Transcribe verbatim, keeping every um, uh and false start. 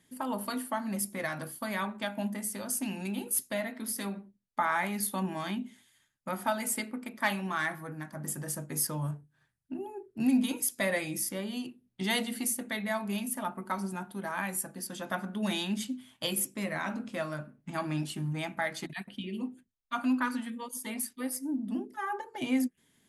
falou, foi de forma inesperada, foi algo que aconteceu assim. Ninguém espera que o seu pai, sua mãe, vai falecer porque caiu uma árvore na cabeça dessa pessoa. Hum, Ninguém espera isso. E aí já é difícil você perder alguém, sei lá, por causas naturais, essa pessoa já estava doente, é esperado que ela realmente venha a partir daquilo. Só que no caso de vocês foi assim, do nada mesmo.